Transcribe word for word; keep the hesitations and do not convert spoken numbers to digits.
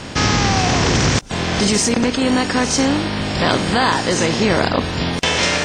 Did you see Mickey in that cartoon? Now that is a hero.